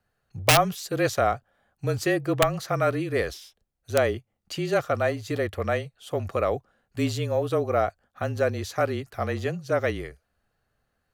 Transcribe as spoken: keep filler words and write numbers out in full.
Bumps रेसा मोनसे गोबां-सानारि race जाय थिजाखानाय जिरायथ'नाय समफोराव दैजिङाव जावग्रा हानजानि सारि थानायजों जागायो।